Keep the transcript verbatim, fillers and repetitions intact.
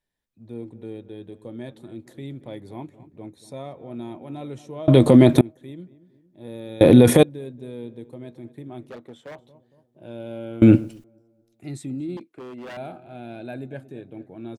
de, de, de, de commettre un crime, par exemple. Donc ça, on a, on a le choix de commettre un crime. Euh, le fait de, de, de commettre un crime, en quelque sorte, euh, insinue qu'il y a euh, la liberté. Donc on a